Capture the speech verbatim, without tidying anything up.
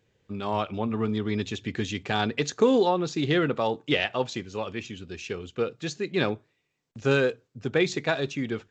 No, I want to run the arena just because you can. It's cool, honestly, hearing about, yeah, obviously there's a lot of issues with the shows, but just the, you know, the the basic attitude of,